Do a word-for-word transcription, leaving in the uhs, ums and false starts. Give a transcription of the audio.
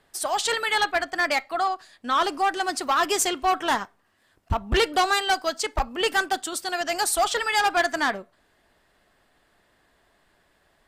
Social మీడియాలో పెడుతున్నాడు, ఎక్కడో నాలుగు గోడల మంచి వాగేసి వెళ్ళిపోవట్లే, పబ్లిక్ డొమైన్లోకి వచ్చి పబ్లిక్ అంతా చూస్తున్న విధంగా సోషల్ మీడియాలో పెడుతున్నాడు.